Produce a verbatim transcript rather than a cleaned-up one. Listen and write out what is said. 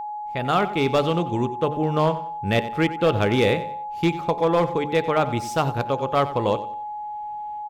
সেনাৰ কেইবাজনো গুৰুত্বপূৰ্ণ নেতৃত্বধাৰীয়ে শিখসকলৰ সৈতে কৰা বিশ্বাসঘাতকতাৰ ফলত